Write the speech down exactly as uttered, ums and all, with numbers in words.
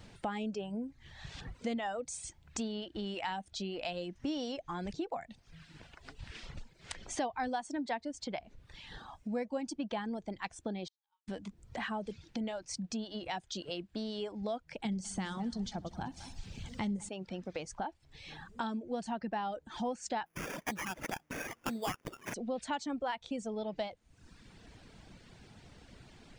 finding the notes D, E, F, G, A, B on the keyboard. So our lesson objectives today, we're going to begin with an explanation of how the, the notes D, E, F, G, A, B look and sound in treble clef, and the same thing for bass clef. Um, we'll talk about whole step and half step. We'll touch on black keys a little bit,